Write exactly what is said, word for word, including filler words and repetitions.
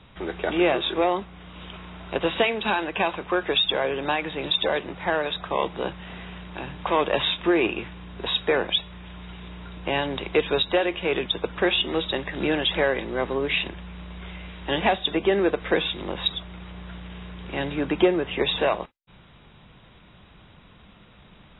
from the Catholic Yes, Society. Well, at the same time the Catholic Worker started, a magazine started in Paris called the uh, called Esprit, the Spirit, and it was dedicated to the personalist and communitarian revolution. And it has to begin with a personalist, and you begin with yourself.